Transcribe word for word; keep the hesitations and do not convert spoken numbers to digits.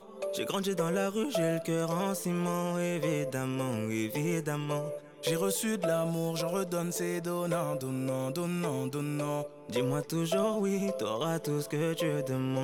J'ai grandi dans la rue, j'ai le cœur en ciment, évidemment, évidemment. J'ai reçu de l'amour, j'en redonne, c'est donnant, donnant, donnant, donnant. Dis-moi toujours oui, t'auras tout ce que tu demandes.